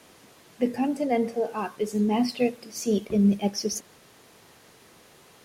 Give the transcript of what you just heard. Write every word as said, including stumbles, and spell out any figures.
The Continental Op is a master of deceit in the exercise.